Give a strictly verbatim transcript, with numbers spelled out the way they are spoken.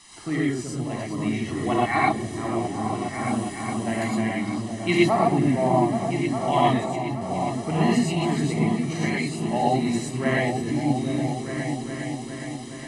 clear, simple explanation. What happened, how, what happened, how that is probably wrong, it is honest, it is wrong. But it is interesting to trace all these threads and all these